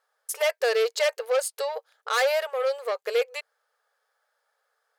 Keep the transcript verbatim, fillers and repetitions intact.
असले तरेचेत वस्तू आयेर म्हणून व्हंकलेक दितात.